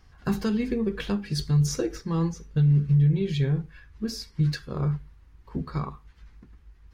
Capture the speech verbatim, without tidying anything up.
After leaving the club he spent six months in Indonesia with Mitra Kukar.